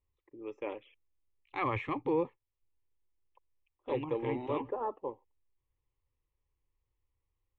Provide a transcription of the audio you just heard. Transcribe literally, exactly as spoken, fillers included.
O que você acha? Ah, eu acho uma boa. Ah, Vamos então marcar vamos então? marcar, pô.